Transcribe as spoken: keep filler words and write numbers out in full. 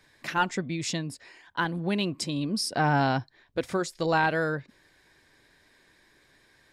contributions on winning teams. Uh, but first, the latter.